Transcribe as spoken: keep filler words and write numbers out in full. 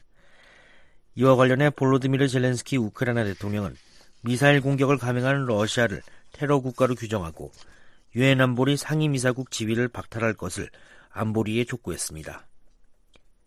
이와 관련해 볼로디미르 젤렌스키 우크라이나 대통령은 미사일 공격을 감행하는 러시아를 테러 국가로 규정하고 유엔 안보리 상임이사국 지위를 박탈할 것을 안보리에 촉구했습니다.